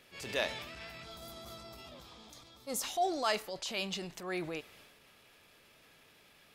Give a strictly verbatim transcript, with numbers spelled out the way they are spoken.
today. His whole life will change in three weeks.